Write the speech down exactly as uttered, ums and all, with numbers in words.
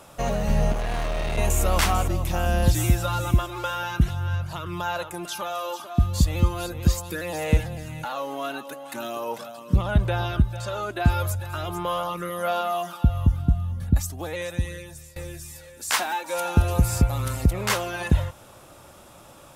It's so hard because she's all on my mind. I'm out of control. She wanted to stay, I wanted to go. One dime, two dimes, I'm on the roll. That's the way it is. That's how it goes. Uh, you know it.